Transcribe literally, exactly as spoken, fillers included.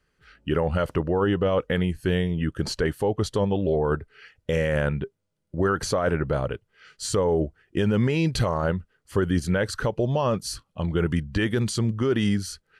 You don't have to worry about anything. You can stay focused on the Lord, and we're excited about it. So in the meantime, for these next couple months, I'm going to be digging some goodies